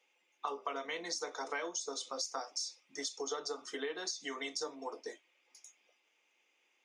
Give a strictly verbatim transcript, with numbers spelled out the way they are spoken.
El parament és de carreus desbastats, disposats en fileres i units amb morter.